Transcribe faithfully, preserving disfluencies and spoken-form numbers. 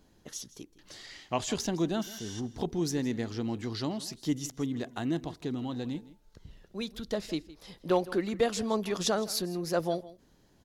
R C T. Alors sur Saint-Gaudens, vous proposez un hébergement d'urgence qui est disponible à n'importe quel moment de l'année ? Oui, tout à fait. Donc l'hébergement d'urgence, nous avons